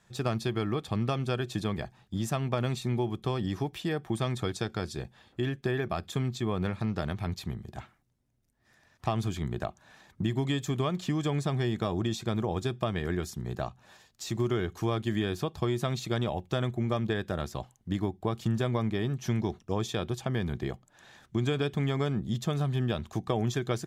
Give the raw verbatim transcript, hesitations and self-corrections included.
단체별로 전담자를 지정해 이상 반응 신고부터 이후 피해 보상 절차까지 일 대일 맞춤 지원을 한다는 방침입니다. 다음 소식입니다. 미국이 주도한 기후정상회의가 우리 시간으로 어젯밤에 열렸습니다. 지구를 구하기 위해서 더 이상 시간이 없다는 공감대에 따라서 미국과 긴장 관계인 중국, 러시아도 참여했는데요. 문 전 대통령은 이천삼십 년 국가 온실가스